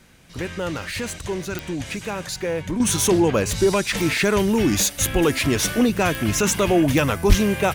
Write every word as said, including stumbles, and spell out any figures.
Května na šest koncertů chicagské blues soulové zpěvačky Sharon Lewis společně s unikátní sestavou Jana Kořínka